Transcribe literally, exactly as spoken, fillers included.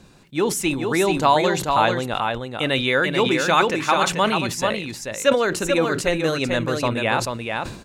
You'll see you'll real see dollars, real piling, dollars up. piling up. In a year, in you'll, a year be shocked you'll be shocked at how much money, how much you, money you save. Similar to Similar the over ten million members on the app. On the app.